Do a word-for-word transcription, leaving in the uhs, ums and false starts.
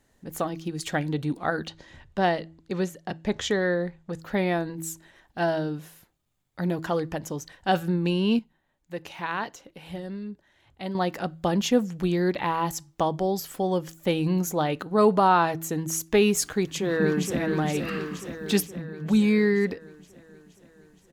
It's not like he was trying to do art, but it was a picture with crayons of, or no, colored pencils, of me, the cat, him, and like a bunch of weird ass bubbles full of things like robots and space creatures and like just weird